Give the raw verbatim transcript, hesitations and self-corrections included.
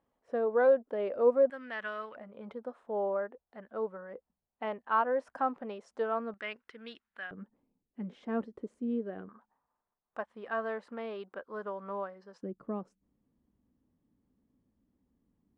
So rode they over the meadow and into the ford and over it, and Otter's company stood on the bank to meet them, and shouted to see them, but the others made but little noise as they crossed.